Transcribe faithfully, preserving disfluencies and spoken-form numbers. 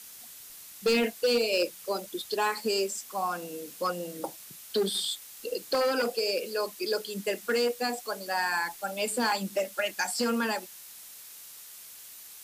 verte con tus trajes, con, con tus todo lo que lo, lo que interpretas, con la con esa interpretación maravillosa